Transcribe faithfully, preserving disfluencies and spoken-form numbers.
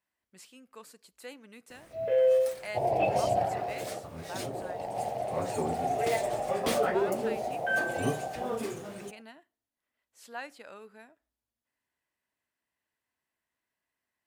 Misschien kost het je twee minuten. En als het zo is, waarom zou je het waarom zou je niet beginnen? Sluit je ogen.